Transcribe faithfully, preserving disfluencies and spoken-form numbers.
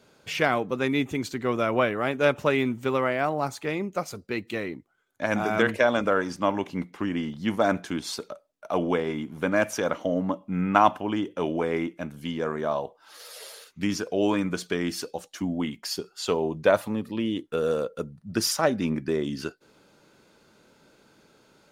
shout, but they need things to go their way, right? They're playing Villarreal last game. That's a big game. And um, their calendar is not looking pretty. Juventus away, Venezia at home, Napoli away, and Villarreal. These are all in the space of two weeks. So definitely uh, deciding days.